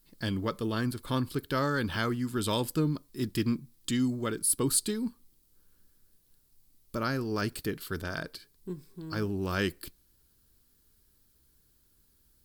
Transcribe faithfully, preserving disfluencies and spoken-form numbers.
and what the lines of conflict are and how you've resolved them, it didn't do what it's supposed to. But I liked it for that. Mm-hmm. I liked